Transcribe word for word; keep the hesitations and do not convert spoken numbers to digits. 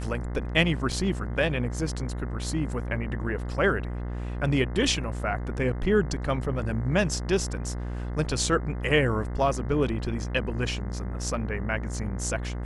wavelength that any receiver then in existence could receive with any degree of clarity, and the additional fact that they appeared to come from an immense distance lent a certain air of plausibility to these ebullitions in the Sunday magazine section.